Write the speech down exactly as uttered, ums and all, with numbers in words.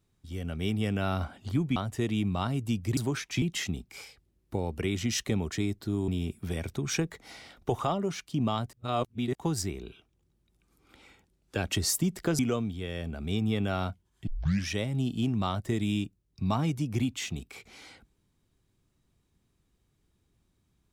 je namenjena ljubi materi Majdi Grizvoščičnik, po brežiškem očetu ni Vertušek, po haloški materi Bile Kozel. Ta čestitka z ilom je namenjena ženi in materi Majdi Gričnik,